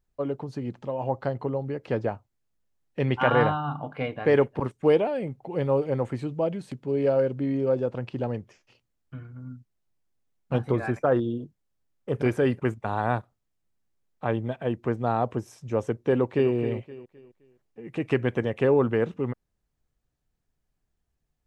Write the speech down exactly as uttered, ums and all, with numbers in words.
probable conseguir trabajo acá en Colombia que allá, en mi carrera. Ah, ok, dale. Pero por fuera, en, cu- en o- en oficios varios, sí podía haber vivido allá tranquilamente. Ujú. Así, Entonces dale. ahí, entonces ahí Perfecto. pues nada, ahí, na- ahí pues nada, pues yo acepté lo que, que, que, que me tenía que devolver, pues